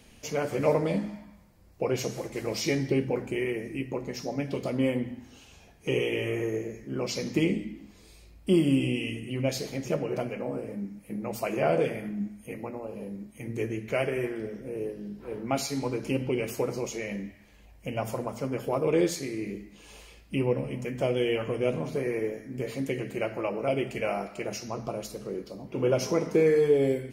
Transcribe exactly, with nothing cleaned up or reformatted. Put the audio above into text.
Se me hace enorme, por eso, porque lo siento y porque, y porque en su momento también eh, lo sentí, y, y una exigencia muy grande, ¿no? En, en no fallar, en, en, bueno, en, en dedicar el, el, el máximo de tiempo y de esfuerzos en, en la formación de jugadores y, y bueno, intentar de rodearnos de, de gente que quiera colaborar y quiera, quiera sumar para este proyecto, ¿no? Tuve la suerte